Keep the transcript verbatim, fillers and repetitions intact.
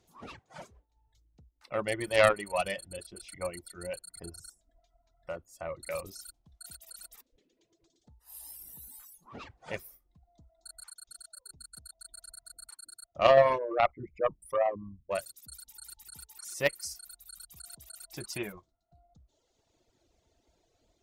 Or maybe they already won it and it's just going through it, because that's how it goes. If... Oh, Raptors jump from, what, six to two.